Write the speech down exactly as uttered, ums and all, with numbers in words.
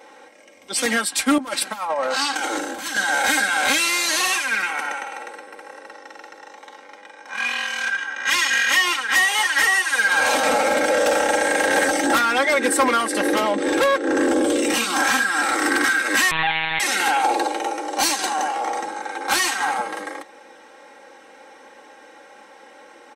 This thing has too much power. Alright, I gotta get someone else to film.